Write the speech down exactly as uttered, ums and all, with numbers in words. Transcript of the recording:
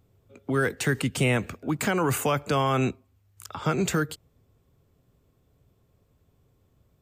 We're at turkey camp. We kind of reflect on hunting turkey